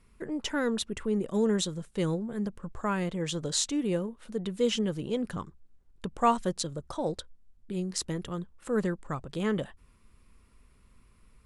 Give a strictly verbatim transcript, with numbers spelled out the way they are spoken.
certain terms between the owners of the film and the proprietors of the studio for the division of the income, the profits of the cult being spent on further propaganda.